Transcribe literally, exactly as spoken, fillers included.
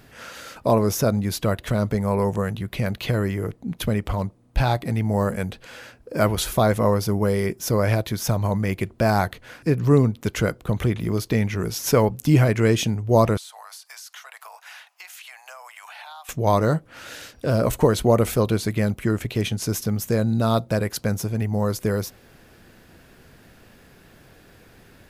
all of a sudden you start cramping all over and you can't carry your twenty pound pack anymore. And I was five hours away, so I had to somehow make it back. It ruined the trip completely. It was dangerous. So dehydration, water source is critical. If you know you have water, uh, of course, water filters, again, purification systems, they're not that expensive anymore as there's